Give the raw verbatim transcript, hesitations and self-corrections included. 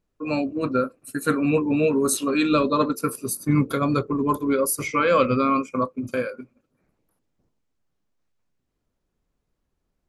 موجودة في في الأمور أمور، وإسرائيل لو ضربت في فلسطين والكلام ده كله برضه بيأثر شوية، ولا ده ملوش علاقة؟ متهيألي.